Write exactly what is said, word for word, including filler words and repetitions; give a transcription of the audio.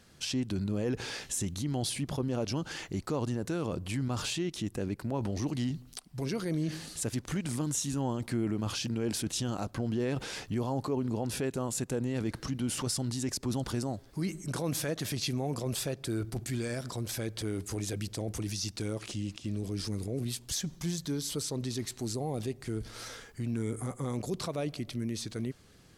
de Noël. C'est Guy Mansuy, premier adjoint et coordinateur du marché qui est avec moi. Bonjour Guy. Bonjour Rémi. Ça fait plus de vingt-six ans hein, que le marché de Noël se tient à Plombières. Il y aura encore une grande fête hein, cette année avec plus de soixante-dix exposants présents. Oui, une grande fête effectivement, grande fête euh, populaire, grande fête euh, pour les habitants, pour les visiteurs qui, qui nous rejoindront. Oui, plus de soixante-dix exposants avec euh, une, un, un gros travail qui a été mené cette année.